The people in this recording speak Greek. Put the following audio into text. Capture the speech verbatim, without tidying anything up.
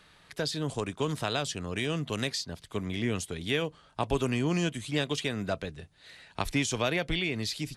έκταση των χωρικών θαλάσσιων ορίων των έξι ναυτικών μιλίων στο Αιγαίο από τον Ιούνιο του χίλια εννιακόσια ενενήντα πέντε. Αυτή η σοβαρή απειλή ενισχύθηκε